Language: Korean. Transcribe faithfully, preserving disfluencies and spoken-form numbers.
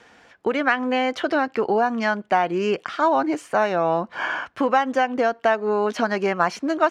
우리 막내 초등학교 오 학년 딸이 하원했어요. 부반장 되었다고 저녁에 맛있는 거